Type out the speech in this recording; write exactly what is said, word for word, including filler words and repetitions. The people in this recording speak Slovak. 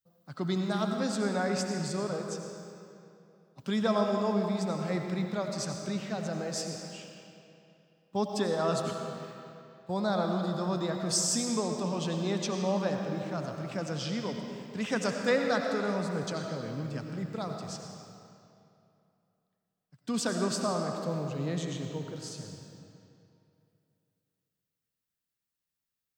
akoby nadväzuje na istý vzorec a pridáva mu nový význam. Hej, pripravte sa, prichádza Mesiáš. Poďte, ale ponára ľudí do vody ako symbol toho, že niečo nové prichádza. Prichádza život. Prichádza ten, na ktorého sme čakali. Ľudia, pripravte sa. Tu sa dostávame k tomu, že Ježiš je pokrstený.